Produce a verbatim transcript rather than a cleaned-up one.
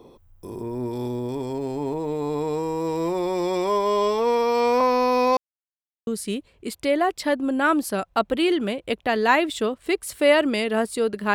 Lucy Stella छद्मनामसँ अप्रैलमे एकटा live show fix फ़ेयरमे रहस्योद्घाटन कयलनि।